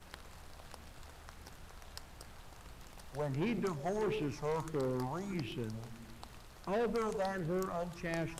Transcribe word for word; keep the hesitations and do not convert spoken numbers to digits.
When he divorces her for a reason other than her unchaste